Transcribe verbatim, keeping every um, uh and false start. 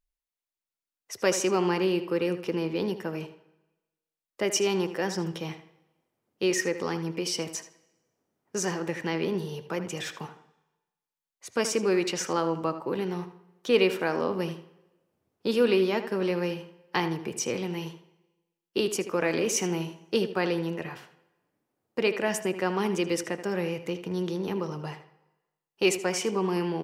Спасибо Марии Курилкиной-Вениковой, Татьяне Казунке и Светлане Писец за вдохновение и поддержку. Спасибо Вячеславу Бакулину, Кире Фроловой, Юлии Яковлевой, Ане Петелиной, Ите Куролесиной и Полине Граф. Прекрасной команде, без которой этой книги не было бы. И спасибо моему